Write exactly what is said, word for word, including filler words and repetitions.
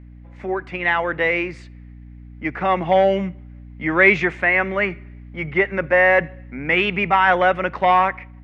fourteen-hour days. You come home, you raise your family, you get in the bed maybe by eleven o'clock.